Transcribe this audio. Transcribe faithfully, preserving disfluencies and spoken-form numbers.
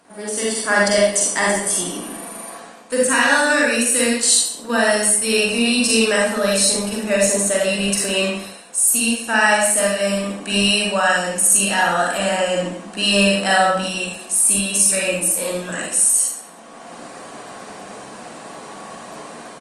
research project as a team. The title of our research was the Agouti gene methylation comparison study between C five seven B one C L and B eight L B C strains in mice.